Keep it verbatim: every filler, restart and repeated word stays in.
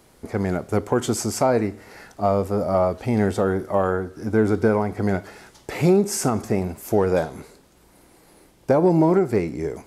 coming up. The Portrait Society of uh, painters are, are, there's a deadline coming up. Paint something for them. That will motivate you.